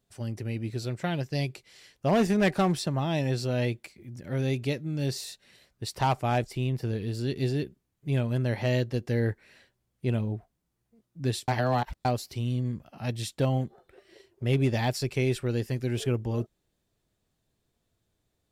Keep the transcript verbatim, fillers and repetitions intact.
to me, because I'm trying to think. The only thing that comes to mind is like, are they getting this this top five team to the? Is it is it you know in their head that they're you know this powerhouse team? I just don't. Maybe that's the case where they think they're just going to blow.